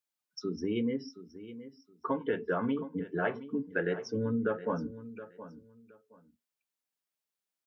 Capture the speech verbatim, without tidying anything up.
zu sehen ist, kommt der Dummy mit leichten Verletzungen davon.